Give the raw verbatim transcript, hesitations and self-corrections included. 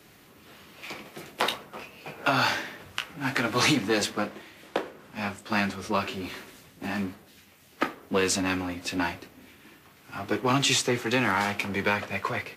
Uh, I'm not gonna believe this, but I have plans with Lucky and Liz and Emily tonight. Uh, but why don't you stay for dinner? I can be back that quick.